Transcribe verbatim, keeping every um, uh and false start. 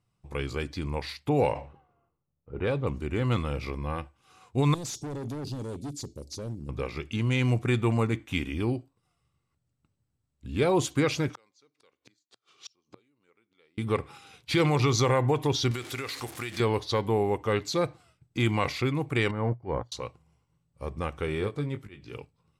произойти. Но что? Рядом беременная жена. У нас скоро должен родиться пацан. Мы даже имя ему придумали — Кирилл. Я успешный концепт-артист. Создаю миры для игр, чем уже заработал себе трешку в пределах Садового кольца и машину премиум-класса. Однако и это не предел.